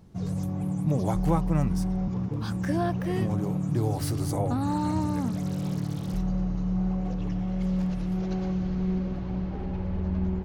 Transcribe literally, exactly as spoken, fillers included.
もうワクワクなんですよ。ワクワク、もう 漁, 漁するぞ。あ